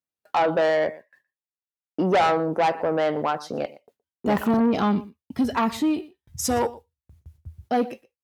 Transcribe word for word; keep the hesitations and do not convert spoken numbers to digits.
other young Black women watching it. Definitely. Um, because actually, so like